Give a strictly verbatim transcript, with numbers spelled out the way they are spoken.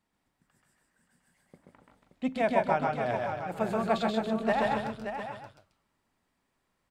O que, que é cocar no terra? É fazer um agachamento no terra.